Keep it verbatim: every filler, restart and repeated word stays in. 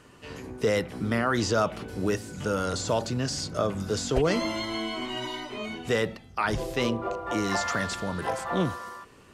that marries up with the saltiness of the soy that I think is transformative. Mm.